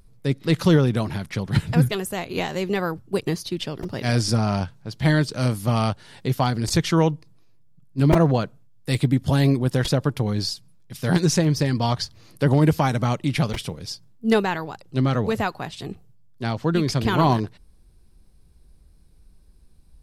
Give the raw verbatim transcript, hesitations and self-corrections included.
They they clearly don't have children. I was going to say, yeah, they've never witnessed two children play. As uh, as parents of uh, a five and a six-year-old, no matter what, they could be playing with their separate toys. If they're in the same sandbox, they're going to fight about each other's toys. No matter what. No matter what. Without question. Now, if we're doing something wrong,